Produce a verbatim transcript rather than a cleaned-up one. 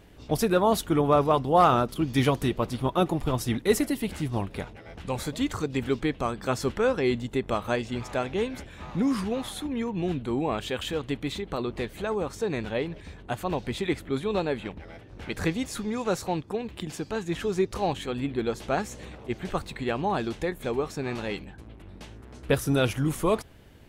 On sait d'avance que l'on va avoir droit à un truc déjanté, pratiquement incompréhensible, et c'est effectivement le cas. Dans ce titre, développé par Grasshopper et édité par Rising Star Games, nous jouons Sumio Mondo, un chercheur dépêché par l'hôtel Flower Sun and Rain afin d'empêcher l'explosion d'un avion. Mais très vite, Sumio va se rendre compte qu'il se passe des choses étranges sur l'île de Lost Pass, et plus particulièrement à l'hôtel Flower Sun and Rain. Personnage loufoque,